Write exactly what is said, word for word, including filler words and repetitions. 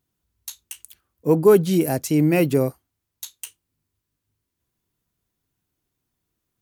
ogójì àti mẹ́jọ.